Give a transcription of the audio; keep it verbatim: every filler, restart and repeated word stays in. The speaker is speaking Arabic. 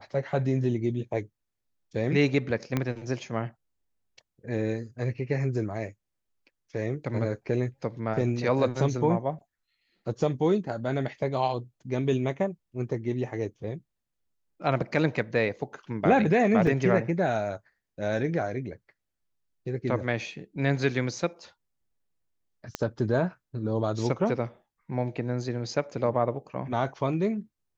محتاج حد ينزل يجيب لي حاجه، فاهم؟ ليه يجيب لك؟ ليه ما تنزلش معاه؟ آه انا كده كده هنزل معاه، فاهم؟ طب ما انا بتكلم طب في ما ان يلا at some ننزل مع point بعض. at some point هبقى انا محتاج اقعد جنب المكن وانت تجيب لي حاجات، فاهم؟ انا بتكلم كبداية، فكك من لا بعدين، بدايه ننزل بعدين دي كده بعدين. كده. آه رجل على رجلك، كده طب كده. ماشي، ننزل يوم السبت. السبت ده اللي هو بعد السبت بكره؟ ده ممكن ننزل يوم السبت لو بعد بكرة. معاك فاندنج؟